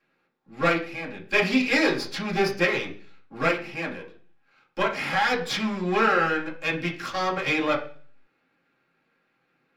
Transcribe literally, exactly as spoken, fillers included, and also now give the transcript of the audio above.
right-handed. That he is, to this day, right-handed, but had to learn and become a left.